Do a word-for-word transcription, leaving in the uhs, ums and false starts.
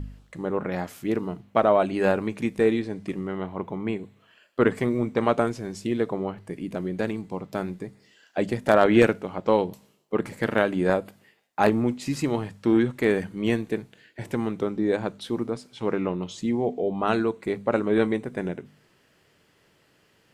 que me lo reafirman para validar mi criterio y sentirme mejor conmigo. Pero es que en un tema tan sensible como este y también tan importante, hay que estar abiertos a todo, porque es que en realidad hay muchísimos estudios que desmienten este montón de ideas absurdas sobre lo nocivo o malo que es para el medio ambiente tener